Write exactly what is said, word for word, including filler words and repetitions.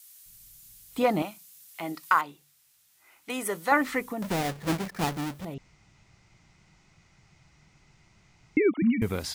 Tiene and hay. These are very frequent verbs when describing a place. Universe.